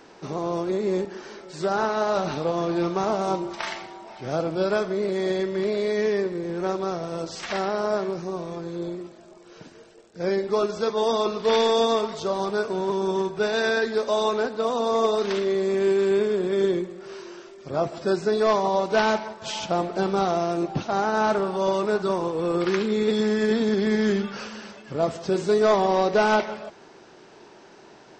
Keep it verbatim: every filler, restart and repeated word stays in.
های زهرای من گر بروی میمیرم از تنهایی. ای گل ز بلبل جان او بیعانه داری، رفته زیادت شمع من پروانه داری، رفته زیادت